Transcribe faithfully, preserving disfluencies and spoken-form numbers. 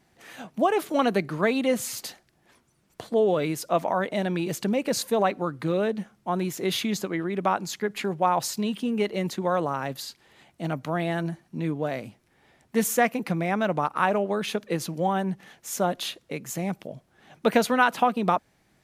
What if one of the greatest ploys of our enemy is to make us feel like we're good on these issues that we read about in Scripture while sneaking it into our lives in a brand new way? This second commandment about idol worship is one such example, because we're not talking about